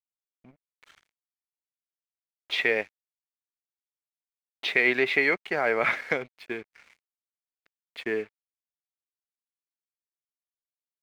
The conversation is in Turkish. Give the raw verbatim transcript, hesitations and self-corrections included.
Ç. Ç ile şey yok ki hayvan. Ç. Ç.